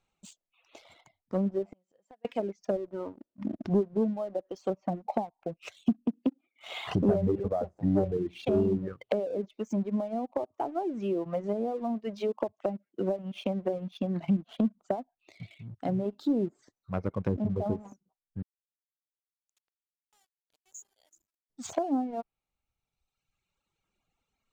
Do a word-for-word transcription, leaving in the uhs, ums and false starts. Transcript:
Vamos dizer assim, sabe aquela história do, do, do humor da pessoa ser um copo? Que tá meio vazio, meio cheio. É, é tipo assim, de manhã o copo tá vazio, mas aí ao longo do dia o copo vai, vai enchendo, vai enchendo, vai enchendo, sabe? Uhum. É meio que isso. Mas acontece então, com vocês. Sei lá, eu